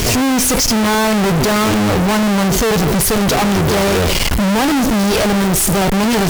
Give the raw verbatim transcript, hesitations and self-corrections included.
three sixty-nine were down one and one third of a percent on the day. One of the elements that many of the